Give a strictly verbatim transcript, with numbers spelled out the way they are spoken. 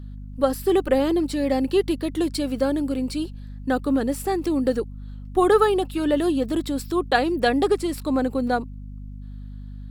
బస్సులో ప్రయాణం చేయడానికి టిక్కెట్లు ఇచ్చే విధానం గురించి నాకు మనశ్శాంతి ఉండదు. పొడవైన క్యూలలో ఎదురుచూస్తూ టైం దండగ చేసుకోమనుకుందాం.